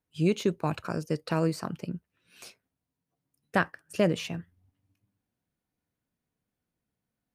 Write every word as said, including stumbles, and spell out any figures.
YouTube podcasts that tell you something. Так, следующее.